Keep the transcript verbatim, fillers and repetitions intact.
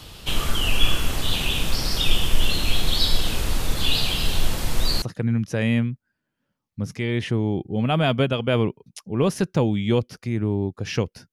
שחקנים נמצאים, מזכיר לי שהוא, הוא אמנם מאבד הרבה, אבל הוא לא עושה טעויות כאילו קשות.